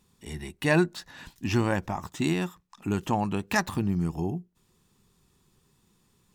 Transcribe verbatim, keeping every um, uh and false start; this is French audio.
et les Celtes, je vais partir le temps de quatre numéros